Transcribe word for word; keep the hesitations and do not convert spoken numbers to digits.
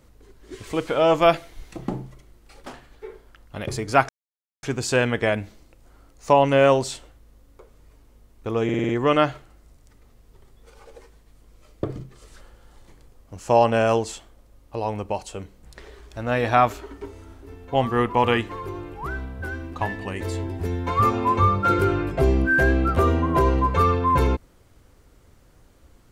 Flip it over, and it's exactly the same again. Four nails below your runner, and four nails along the bottom. And there you have one brood body complete.